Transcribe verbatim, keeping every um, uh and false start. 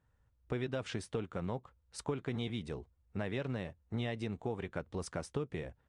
Повидавший столько ног, сколько не видел, наверное, ни один коврик от плоскостопия